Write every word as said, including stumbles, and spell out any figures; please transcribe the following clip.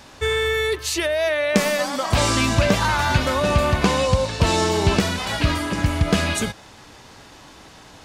The only way I know to